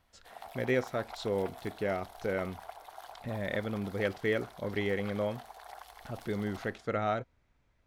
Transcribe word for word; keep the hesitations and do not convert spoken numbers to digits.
Med det sagt så tycker jag att eh, även om det var helt fel av regeringen då att be om ursäkt för det här,